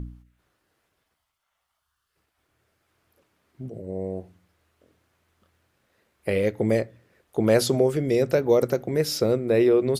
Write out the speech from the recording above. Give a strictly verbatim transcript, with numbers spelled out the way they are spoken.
Bom. É, come... começa o movimento agora, tá começando, né? E eu não